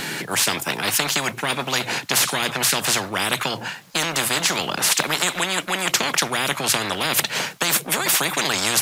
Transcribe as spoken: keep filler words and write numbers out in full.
or something. I think he would probably describe himself as a radical individualist. I mean, when you when you talk to radicals on the left, they very frequently use